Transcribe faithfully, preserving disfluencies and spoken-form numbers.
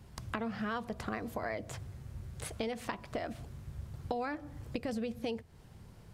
I don't have the time for it, it's ineffective. Or because we think